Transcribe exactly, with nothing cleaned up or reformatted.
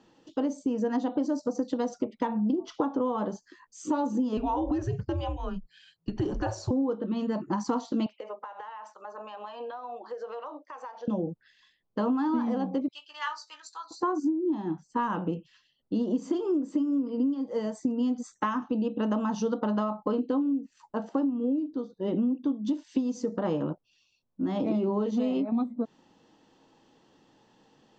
Precisa, né? Já pensou se você tivesse que ficar vinte e quatro horas sozinha, igual o exemplo da minha mãe, e tem- da sua também, da, a sorte também que teve o padrasto, mas a minha mãe não resolveu não casar de novo. Então, ela, ela Sim. teve que criar os filhos todos sozinha, sabe? E, e sem, sem linha, eh, assim, linha de staff ali para dar uma ajuda, para dar um apoio. Então, f- foi muito, eh, muito difícil para ela, né? E É, pois é, hoje, é uma situação